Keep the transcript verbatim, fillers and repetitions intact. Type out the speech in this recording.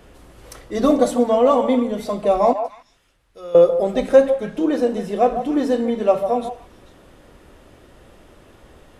Et donc à ce moment-là, en mai mille neuf cent quarante, euh, on décrète que tous les indésirables, tous les ennemis de la France